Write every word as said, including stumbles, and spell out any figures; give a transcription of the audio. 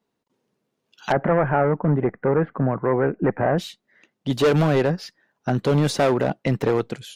Ha trabajado con directores como Robert Lepage, Guillermo Heras, Antonio Saura, entre otros.